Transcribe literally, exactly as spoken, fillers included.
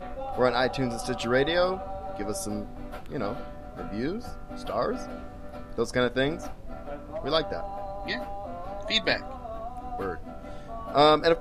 We're on iTunes and Stitcher Radio. Give us some, you know, reviews, stars, those kind of things. We like that. Yeah. Feedback. Word. Um, and of